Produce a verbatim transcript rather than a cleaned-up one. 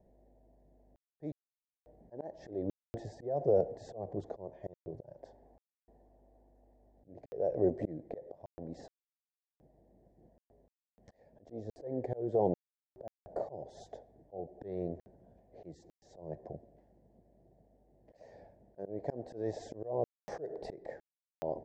And actually, we notice the other disciples can't handle that. You get that rebuke, get behind me. And Jesus then goes on about the cost of being his disciple. And we come to this rather cryptic remark